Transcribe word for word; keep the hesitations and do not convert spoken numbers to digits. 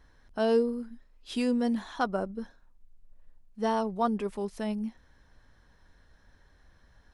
O human hubbub, thou wonderful thing!